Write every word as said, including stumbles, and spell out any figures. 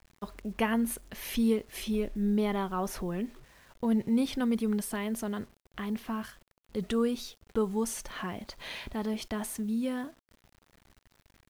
auch ganz viel, viel mehr da rausholen. Und nicht nur mit Human Design, sondern einfach durch Bewusstheit. Dadurch, dass wir